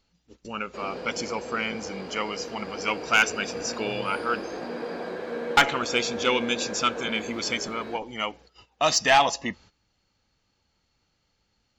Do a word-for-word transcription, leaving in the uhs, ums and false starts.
with one of uh, Betsy's old friends, and Joe was one of his old classmates in school. And I heard that conversation. Joe had mentioned something, and he was saying something. Well, you know, us Dallas people